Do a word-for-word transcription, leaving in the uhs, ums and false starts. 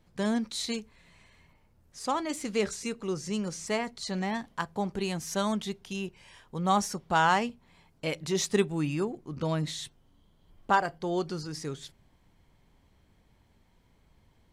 importante, só nesse versículozinho sete, né, a compreensão de que o nosso Pai é, distribuiu dons para todos os seus